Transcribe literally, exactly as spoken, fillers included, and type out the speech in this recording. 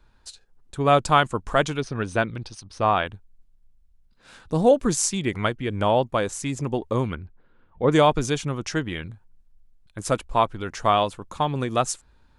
to allow time for prejudice and resentment to subside. The whole proceeding might be annulled by a seasonable omen, or the opposition of a tribune, and such popular trials were commonly less